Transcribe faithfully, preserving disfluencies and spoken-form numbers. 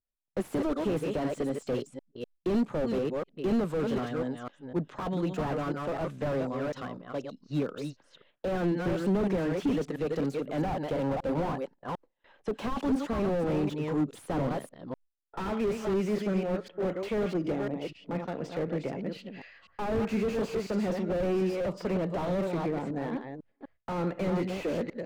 A civil case against an estate in probate in the Virgin Islands would probably drag on for a very long time, like years. And there's no guarantee that the victims would end up getting what they want. So Kaplan's trying to arrange a group settlement. Obviously, these women were, were terribly damaged. My client was terribly damaged. Our judicial system has ways of putting a dollar figure on that, um, and it should.